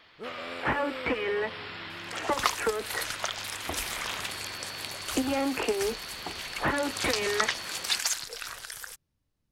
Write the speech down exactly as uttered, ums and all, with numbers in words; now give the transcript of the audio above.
Hotel Foxtrot Yankee Hotel